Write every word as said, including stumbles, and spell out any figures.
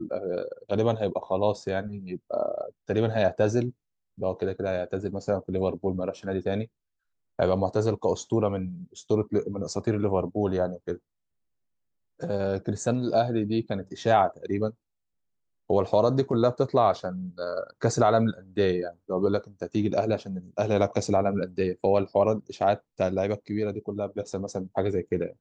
آه، غالبا هيبقى خلاص يعني، يبقى تقريبا هيعتزل. ده هو كده كده هيعتزل مثلا في ليفربول، ما يروحش نادي تاني. هيبقى معتزل كأسطورة من أسطورة من أساطير ليفربول يعني وكده. آه، كريستيانو الأهلي دي كانت إشاعة تقريبا. هو الحوارات دي كلها بتطلع عشان آه، كأس العالم للأندية، يعني لو بيقول لك أنت هتيجي الأهلي عشان الأهلي يلعب كأس العالم للأندية، فهو الحوارات الإشاعات بتاع اللعيبة الكبيرة دي كلها بيحصل مثلا حاجة زي كده يعني.